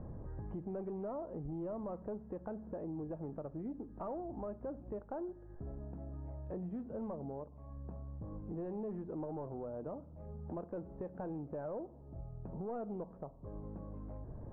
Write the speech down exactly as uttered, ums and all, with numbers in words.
كيف ما قلنا هي مركز ثقل السائل المزاح من طرف الجسم أو مركز ثقل الجزء المغمور. إذا عندنا الجزء المغمور هو هذا، مركز الثقل نتاعو هو هذه النقطة.